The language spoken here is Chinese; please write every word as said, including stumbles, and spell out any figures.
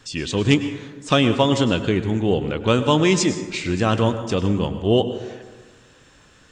继续收听，参与方式呢，可以通过我们的官方微信石家庄交通广播。